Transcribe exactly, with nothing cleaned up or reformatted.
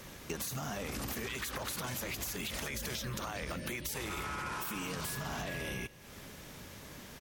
zwei für Xbox dreihundertsechzig, PlayStation drei und P C. vier zwei.